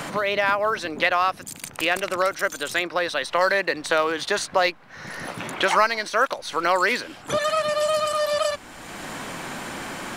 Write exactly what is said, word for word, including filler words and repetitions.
for eight hours and get off at the end of the road trip at the same place I started. And so it was just like, just running in circles for no reason.